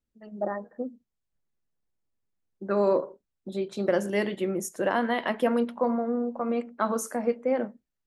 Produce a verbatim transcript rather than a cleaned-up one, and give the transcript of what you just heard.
Lembrar aqui do jeitinho brasileiro de misturar, né? Aqui é muito comum comer arroz carreteiro.